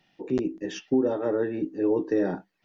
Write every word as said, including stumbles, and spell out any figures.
Toki eskuragarri egotea